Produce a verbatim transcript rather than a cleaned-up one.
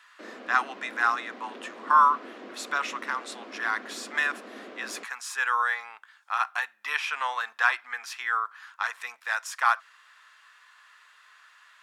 That will be valuable to her if Special Counsel Jack Smith is considering uh, additional indictments here. I think that Scott